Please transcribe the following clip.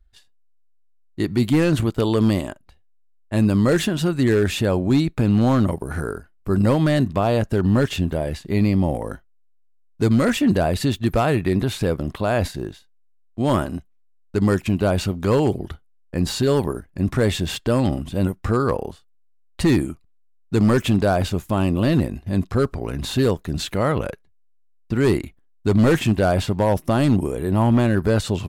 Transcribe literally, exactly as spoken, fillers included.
It begins with a lament. And the merchants of the earth shall weep and mourn over her, for no man buyeth their merchandise any more. The merchandise is divided into seven classes. One, the merchandise of gold, and silver, and precious stones, and of pearls. Two, the merchandise of fine linen, and purple, and silk, and scarlet. Three, the merchandise of all fine wood, and all manner of vessels